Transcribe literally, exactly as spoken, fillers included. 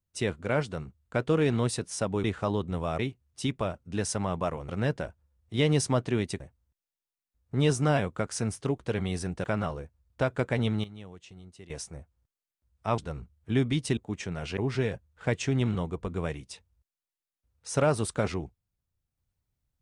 тех граждан, которые носят с собой и холодного оружия, типа для самообороны интернета, я не смотрю эти. Не знаю, как с инструкторами из интерканалы, так как они мне не очень интересны. А Ждан, любитель кучу ножей и оружия, хочу немного поговорить. Сразу скажу,